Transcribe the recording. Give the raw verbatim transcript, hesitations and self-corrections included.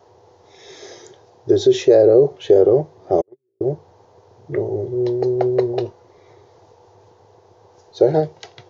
This is Shadow. Shadow, how are you? Mm. Say hi.